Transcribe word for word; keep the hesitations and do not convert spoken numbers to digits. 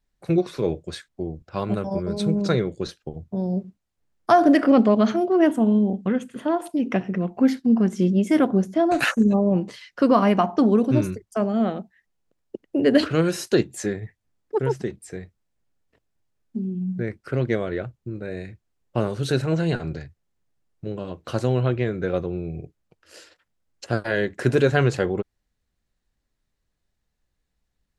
콩국수가 먹고 싶고 다음날 보면 어, 청국장이 먹고 싶어. 어. 아, 근데 그건 너가 한국에서 어렸을 때 살았으니까 그게 먹고 싶은 거지. 이세로 거기서 태어났으면 그거 아예 맛도 모르고 살 수도 음, 있잖아. 근데 나, 그럴 수도 있지. 그럴 수도 있지. 음, 네, 그러게 말이야. 근데 아, 나 솔직히 상상이 안 돼. 뭔가 가정을 하기에는 내가 너무 잘 그들의 삶을 잘 모르.